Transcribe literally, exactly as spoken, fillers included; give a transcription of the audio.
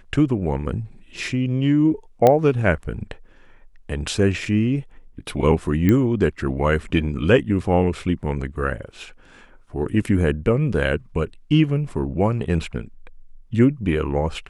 to the woman, she knew all that happened, and says she, "It's well for you that your wife didn't let you fall asleep on the grass. For if you had done that, but even for one instant, you'd be a lost